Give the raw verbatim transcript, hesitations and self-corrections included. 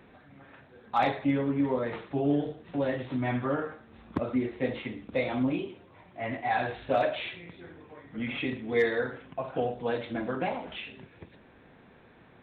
I feel you are a full-fledged member of the Ascension family, and as such, you should wear a full-fledged member badge.